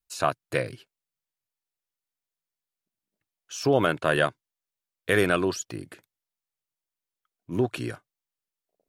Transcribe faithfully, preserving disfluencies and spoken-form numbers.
Sattei. Suomentaja Elina Lustig. Lukija